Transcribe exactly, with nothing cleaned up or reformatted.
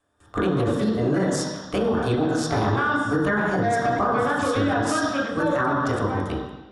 Putting their feet in this, they were able to stand with their heads above the students without difficulty.